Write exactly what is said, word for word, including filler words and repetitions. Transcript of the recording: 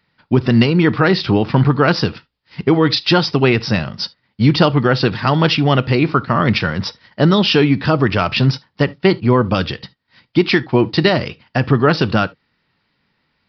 with the Name Your Price tool from Progressive. It works just the way it sounds. You tell Progressive how much you want to pay for car insurance, and they'll show you coverage options that fit your budget. Get your quote today at progressive dot com.